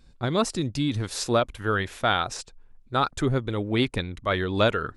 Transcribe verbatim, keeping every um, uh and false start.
I must indeed have slept very fast, not to have been awakened by your letter.